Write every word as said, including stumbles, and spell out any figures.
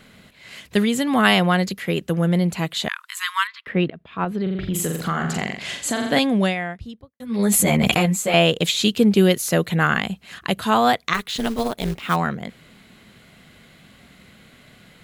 The reason why I wanted to create the Women in Tech Show is I wanted to create a positive piece of content, something where people can listen and say, if she can do it, so can I. I call it actionable empowerment.